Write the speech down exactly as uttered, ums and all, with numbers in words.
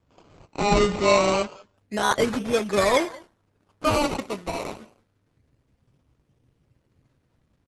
And na H B O Go.